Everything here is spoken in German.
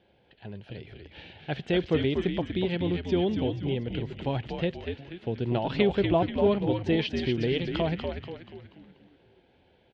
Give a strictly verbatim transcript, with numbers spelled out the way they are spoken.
Alan Frey. Er erzählt von der W C-Papierrevolution, wo niemand darauf gewartet hat, von der Nachhilfeplattform, die zuerst zu viel Lehrer hatte.